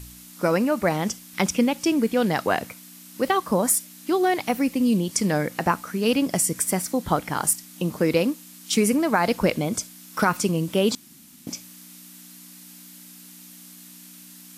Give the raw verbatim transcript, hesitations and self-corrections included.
growing your brand, and connecting with your network. With our course, you'll learn everything you need to know about creating a successful podcast, including choosing the right equipment, crafting engagement,